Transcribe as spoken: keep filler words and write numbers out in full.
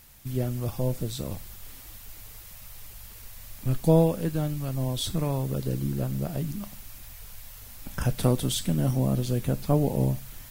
و حافظا و قائدا و ناصرا و دلیلا و عینا حتی تسکنه ارضک طوعا